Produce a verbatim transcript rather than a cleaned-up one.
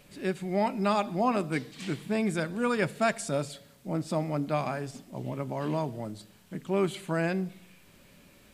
If one, not one of the, the things that really affects us when someone dies, or one of our loved ones, a close friend,